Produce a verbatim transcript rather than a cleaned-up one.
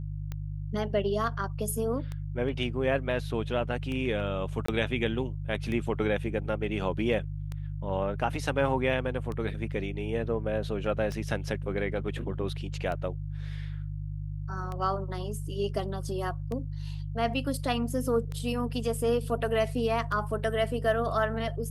मैं बढ़िया। आप कैसे हो? मैं भी ठीक हूँ यार। मैं सोच रहा था कि फोटोग्राफी कर लूँ। एक्चुअली फोटोग्राफी करना मेरी हॉबी है और काफ़ी समय हो गया है मैंने फोटोग्राफी करी नहीं है, तो मैं सोच रहा था ऐसे ही सनसेट वगैरह का कुछ फोटोज खींच के आता हूँ। वाह नाइस, ये करना चाहिए आपको। मैं भी कुछ टाइम से सोच रही हूँ कि जैसे फोटोग्राफी है, आप फोटोग्राफी करो और मैं